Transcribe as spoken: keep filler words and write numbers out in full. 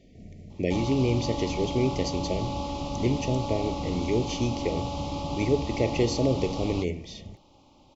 By using names such as Rosemary Tessenson, Lim Chong Pang, and Yeo Chee Kiong, we hope to capture some of the common names.